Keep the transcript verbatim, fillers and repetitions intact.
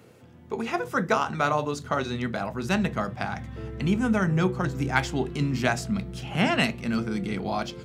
But we haven't forgotten about all those cards in your Battle for Zendikar pack. And even though there are no cards with the actual ingest mechanic in Oath of the Gatewatch,